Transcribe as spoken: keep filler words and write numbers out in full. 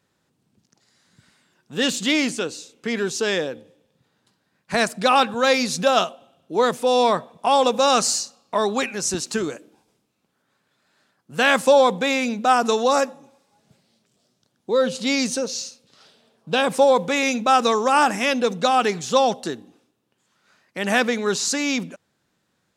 This Jesus, Peter said, hath God raised up, wherefore all of us are witnesses to it. Therefore, being by the what? Where's Jesus? Therefore, being by the right hand of God exalted, and having received